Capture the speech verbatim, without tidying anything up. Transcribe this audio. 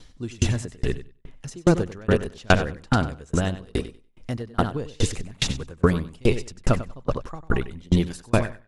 Lucian hesitated, as he rather dreaded the chattering tongue of his landlady, and did not wish his connection with the Vrain case to become public property in Geneva Square.